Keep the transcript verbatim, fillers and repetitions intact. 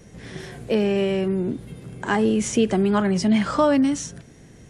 Eh, hay, sí, también organizaciones de jóvenes.